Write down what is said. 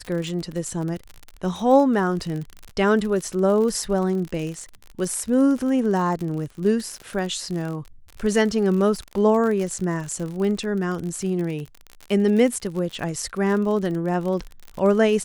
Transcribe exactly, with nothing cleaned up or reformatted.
excursion to the summit, the whole mountain, down to its low swelling base, was smoothly laden with loose, fresh snow, presenting a most glorious mass of winter mountain scenery, in the midst of which I scrambled and reveled or lay